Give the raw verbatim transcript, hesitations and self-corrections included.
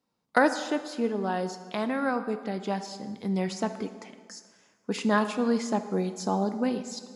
Earthships utilize anaerobic digestion in their septic tanks, which naturally separate solid waste.